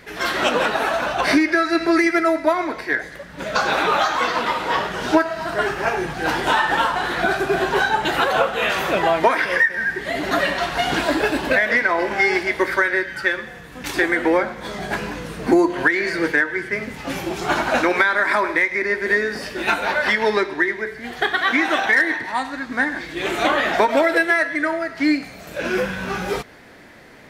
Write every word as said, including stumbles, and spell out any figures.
He doesn't believe in Obamacare. What? What? And you know, he, he befriended Tim, Timmy boy, who agrees with everything. No matter how negative it is, he will agree with you. He's a very positive man. But more than that, you know what? He